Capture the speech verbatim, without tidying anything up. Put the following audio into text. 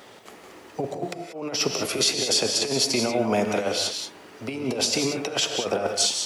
Ocupa una superfície de set-cents dinou metres, vint decímetres quadrats.